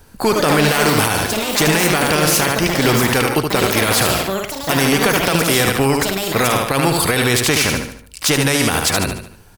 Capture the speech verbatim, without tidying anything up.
को तमिलनाडु भाग चेन्नईबाट साठी किलोमिटर उत्तरतिर छ अनि निकटतम एयरपोर्ट र प्रमुख रेलवे स्टेशन चेन्नईमा छन्।